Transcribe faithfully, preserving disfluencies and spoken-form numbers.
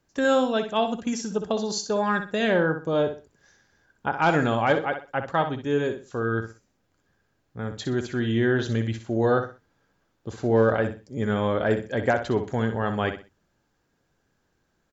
still, like, all the pieces of the puzzle still aren't there, but I, I don't know. I, I, I probably did it for I don't know, two or three years, maybe four, before I, you know, I, I got to a point where I'm like,